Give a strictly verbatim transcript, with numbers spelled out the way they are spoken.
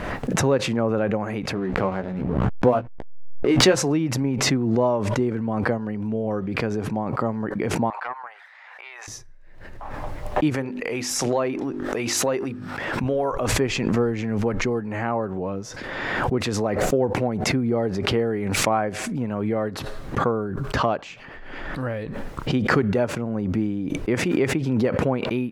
to let you know that I don't hate Tariq Cohen anymore. But it just leads me to love David Montgomery more, because if Montgomery if Montgomery is even a slightly a slightly more efficient version of what Jordan Howard was, which is like four point two yards a carry and five, you know, yards per touch. Right. He could definitely be, if he if he can get point eight